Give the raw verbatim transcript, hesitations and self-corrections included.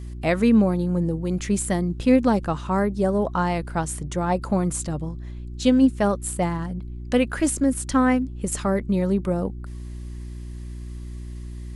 Every morning when the wintry sun peered like a hard yellow eye across the dry corn stubble, Jimmy felt sad, but at Christmas time his heart nearly broke.